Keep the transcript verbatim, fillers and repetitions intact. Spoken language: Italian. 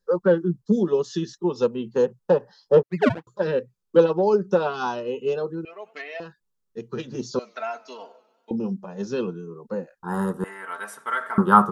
il Pulo, sì, scusami, che eh, eh, quella volta era Unione Europea e quindi sono entrato come un paese dell'Unione Europea. Eh, è vero, adesso però è cambiato.